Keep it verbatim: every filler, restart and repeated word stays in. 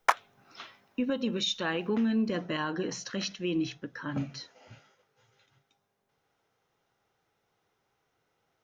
Über die Besteigungen der Berge ist recht wenig bekannt.